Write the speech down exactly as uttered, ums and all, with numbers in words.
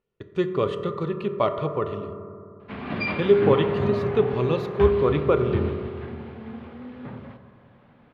ଏତେ କଷ୍ଟ କରିକି ପାଠ ପଢ଼ିଲି, ହେଲେ ପରୀକ୍ଷାରେ ସେତେ ଭଲ ସ୍କୋର କରିପାରିଲିନି।